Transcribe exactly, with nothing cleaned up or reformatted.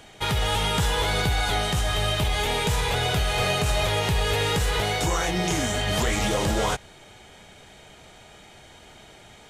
Brand new Radio One.